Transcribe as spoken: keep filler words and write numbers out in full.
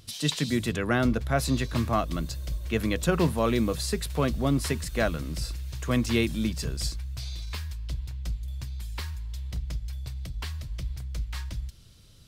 distributed around the passenger compartment, giving a total volume of six point one six gallons, twenty-eight litres.